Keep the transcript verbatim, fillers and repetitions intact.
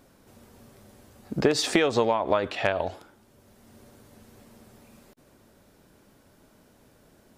This feels a lot like hell.